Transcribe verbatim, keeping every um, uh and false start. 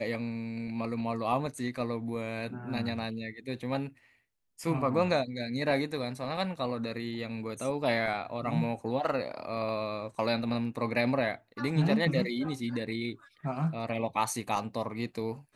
kayak yang malu-malu amat sih kalau buat Nah, nanya-nanya gitu. Cuman sumpah gue oh, nggak nggak ngira gitu kan. Soalnya kan kalau dari yang gue tahu kayak orang hmm, mau keluar eh, kalau yang teman-teman programmer ya, dia hmm, ngincarnya dari hmm, ini sih dari ah, eh, relokasi kantor gitu.